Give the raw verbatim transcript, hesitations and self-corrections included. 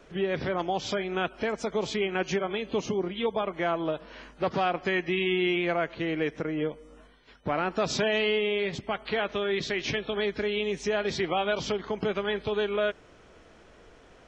V F la mossa in terza corsia in aggiramento su Rio Bargal da parte di Rachele Trio. quarantasei spaccato i seicento metri iniziali, si va verso il completamento del